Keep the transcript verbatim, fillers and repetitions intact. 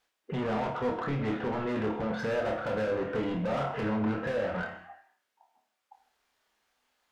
Il a entrepris des tournées de concerts à travers les Pays-Bas et l'Angleterre.